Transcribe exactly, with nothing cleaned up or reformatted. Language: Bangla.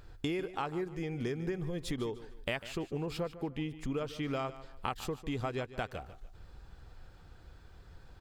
এর আগের দিন লেনদেন হয়েছিল একশো উনষাট কোটি চুরাশি লাখ আটষট্টি হাজার টাকা।